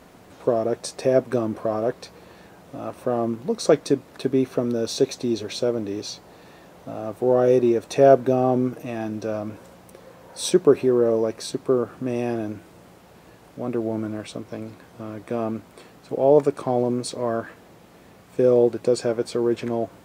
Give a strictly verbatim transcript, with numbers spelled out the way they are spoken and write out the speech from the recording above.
product, tab gum product, uh, from, looks like to, to be from the sixties or seventies. A uh, variety of tab gum and um, superhero like Superman and Wonder Woman or something uh, gum. So all of the columns are filled. It does have its original